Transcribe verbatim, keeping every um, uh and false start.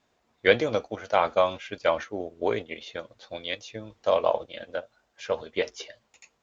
原定的故事大纲是讲述五位女性从年轻到老年的社会变迁。